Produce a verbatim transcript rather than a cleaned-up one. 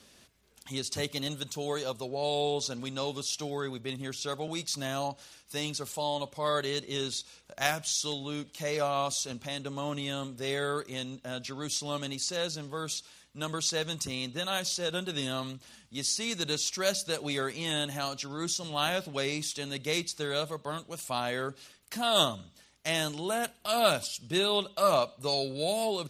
He has taken inventory of the walls, and we know the story. We've been here several weeks now. Things are falling apart. It is absolute chaos and pandemonium there in uh, Jerusalem. And he says in verse number seventeen, "Then I said unto them, Ye see the distress that we are in, how Jerusalem lieth waste, and the gates thereof are burnt with fire. Come, and let us build up the wall of